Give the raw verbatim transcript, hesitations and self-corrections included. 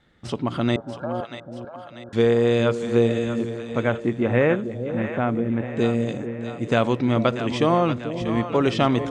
לעשות מחנה, ואז פגשתי את יהל, הייתה באמת התאהבות ממבט ראשון, ומפה לשם